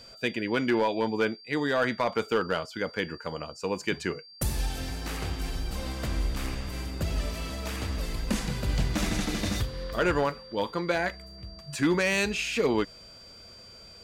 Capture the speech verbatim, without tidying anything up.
thinking he wouldn't do well at Wimbledon. Here we are. He popped a third round. So we got Pedro coming on. So let's get to it. All right, everyone. Welcome back. Two-man show.